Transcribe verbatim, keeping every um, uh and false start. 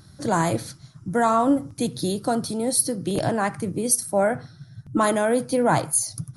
life, Brown-Trickey continues to be an activist for minority rights.